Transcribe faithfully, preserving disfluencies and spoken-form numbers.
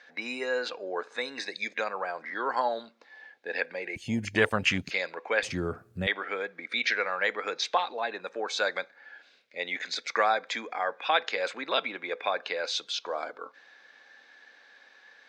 ideas or things that you've done around your home that have made a huge difference, you can request your neighborhood be featured in our Neighborhood Spotlight in the fourth segment, and you can subscribe to our podcast. We'd love you to be a podcast subscriber.